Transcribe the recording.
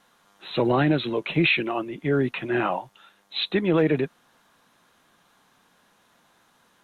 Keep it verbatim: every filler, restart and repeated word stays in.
Salina's location on the Erie Canal stimulated it